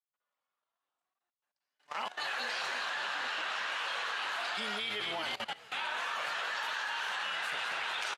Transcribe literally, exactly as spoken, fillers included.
Wow. He needed one.